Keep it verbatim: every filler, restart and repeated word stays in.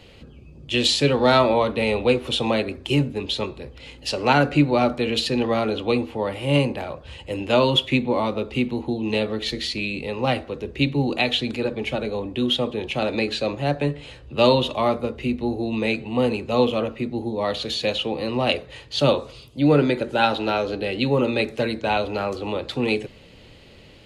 just sit around all day and wait for somebody to give them something. It's a lot of people out there just sitting around just waiting for a handout. And those people are the people who never succeed in life. But the people who actually get up and try to go do something and try to make something happen, those are the people who make money. Those are the people who are successful in life. So you want to make one thousand dollars a day. You want to make thirty thousand dollars a month, twenty-eight thousand dollars.